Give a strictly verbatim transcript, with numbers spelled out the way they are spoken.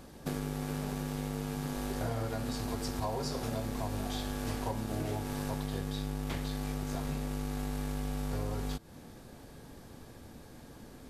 Äh, dann ist eine kurze Pause und dann kommt eine Combo-Octet mit Gesang. Äh,